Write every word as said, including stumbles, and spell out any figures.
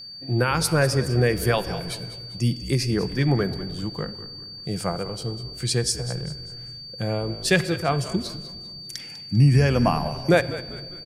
Naast mij zit René Veldhuizen. Die is hier op dit moment een bezoeker. En je vader was een verzetstrijder. Uh, zeg ik dat trouwens goed? Niet helemaal. Nee.